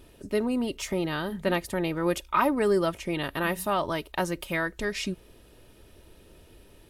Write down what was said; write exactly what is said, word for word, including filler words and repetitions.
Then we meet Trina, the next door neighbor, which I really love Trina. And I felt like as a character, she